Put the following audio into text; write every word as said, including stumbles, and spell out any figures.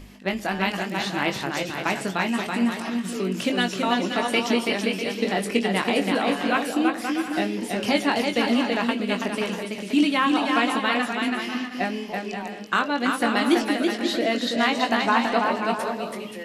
Wenn es an Weihnachten geschneit hat, weiße Weihnachten, so ein Kindertraum. Und tatsächlich, ich bin als Kind in der Eifel aufgewachsen, ein bisschen kälter als Berlin, da hatten wir tatsächlich viele Jahre auch weiße Weihnachten. Aber wenn es dann mal nicht geschneit hat, dann war ich doch irgendwie